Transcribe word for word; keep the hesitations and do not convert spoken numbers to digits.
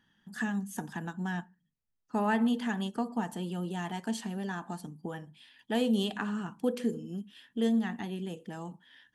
ค่อนข้างสำคัญมากๆเพราะว่านี่ทางนี้ก็กว่าจะเยียวยาได้ก็ใช้เวลาพอสมควรแล้วอย่างนี้อ่าพูดถึงเรื่องงานอดิเรกแล้ว